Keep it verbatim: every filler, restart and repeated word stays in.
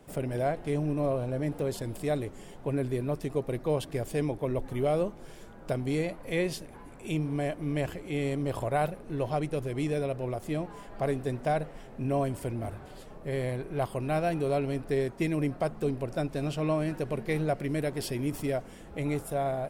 Enfermedad que es uno de los elementos esenciales con el diagnóstico precoz que hacemos con los cribados, también es mejorar los hábitos de vida de la población para intentar no enfermar. Eh, la jornada indudablemente tiene un impacto importante, no solamente porque es la primera que se inicia en esta